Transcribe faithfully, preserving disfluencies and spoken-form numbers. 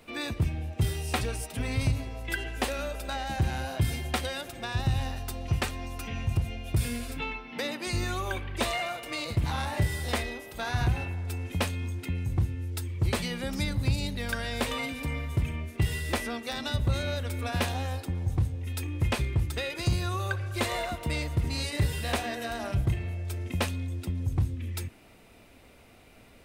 It's just me, your body and mine. Baby, you give me ice and fire. You're giving me wind and rain. You're some kind of butterfly. Baby, you give me midnight.